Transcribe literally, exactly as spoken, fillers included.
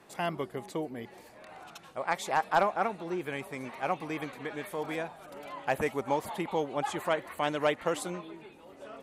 handbook have taught me. Oh, actually, I, I don't. I don't believe in anything. I don't believe in commitment phobia. I think with most people, once you find the right person,